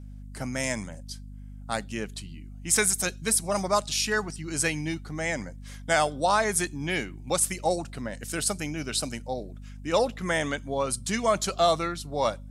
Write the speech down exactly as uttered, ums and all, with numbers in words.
commandment I give to you. He says, it's a, this, what I'm about to share with you is a new commandment. Now, why is it new? What's the old command? If there's something new, there's something old. The old commandment was, do unto others what?